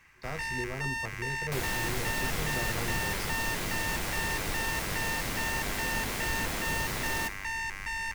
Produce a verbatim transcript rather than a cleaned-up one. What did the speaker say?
Els li varen permetre obtenir el títol de Gran Mestre.